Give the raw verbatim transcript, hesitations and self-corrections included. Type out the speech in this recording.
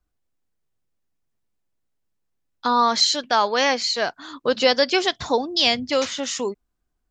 哦，是的，我也是，我觉得就是童年就是属于